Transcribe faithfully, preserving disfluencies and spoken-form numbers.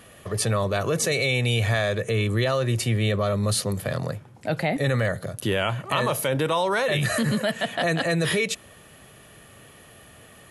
and all that. Let's say A and E had a reality T V about a Muslim family. Okay. In America. Yeah, I'm and, offended already. And, and, and the Patriots